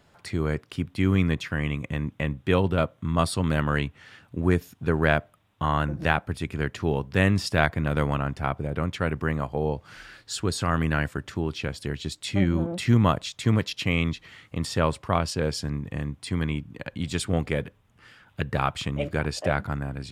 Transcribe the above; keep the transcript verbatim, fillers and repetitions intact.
to it, keep doing the training, and, and build up muscle memory with the rep on that particular tool. Then stack another one on top of that. Don't try to bring a whole Swiss Army knife or tool chest there. It's just too mm-hmm. too much, too much change in sales process, and, and too many, you just won't get adoption. You've got to stack on that as